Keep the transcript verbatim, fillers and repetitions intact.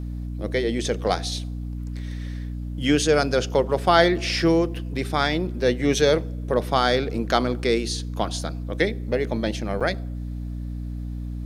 okay, a user class. User underscore profile should define the user profile in camel case constant, okay? Very conventional, right?